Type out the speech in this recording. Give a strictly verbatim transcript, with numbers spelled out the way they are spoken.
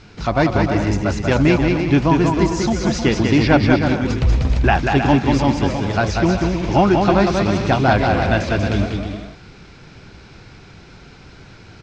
Travaille dans des espaces fermés devant rester sans poussière ou déjà meublés. La très grande puissance de l'aspiration rend le travail sur le carrelage à la maçonnerie.